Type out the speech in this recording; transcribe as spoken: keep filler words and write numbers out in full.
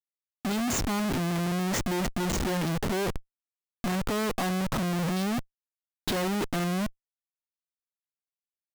Names found in nominees list this year include Michael N. Kennedy, Jerry Ng,